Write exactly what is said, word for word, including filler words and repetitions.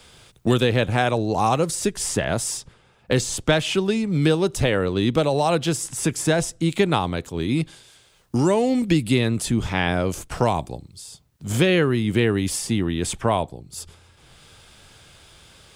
where they had had a lot of success, especially militarily, but a lot of just success economically, Rome began to have problems. Very, very serious problems.